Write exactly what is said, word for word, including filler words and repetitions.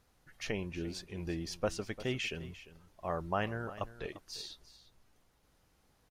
changes in the specification are minor updates.